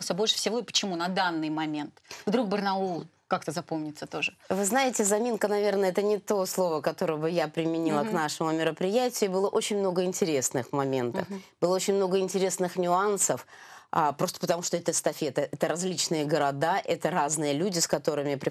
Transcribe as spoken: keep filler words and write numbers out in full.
больше всего и почему на данный момент? Вдруг Барнаул как-то запомнится тоже. Вы знаете, заминка, наверное, это не то слово, которое бы я применила uh-huh. к нашему мероприятию. Было очень много интересных моментов, uh-huh. было очень много интересных нюансов. А, просто потому, что это эстафета, это различные города, это разные люди, с которыми